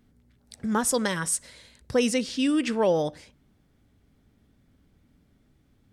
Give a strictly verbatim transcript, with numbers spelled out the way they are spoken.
Muscle mass plays a huge role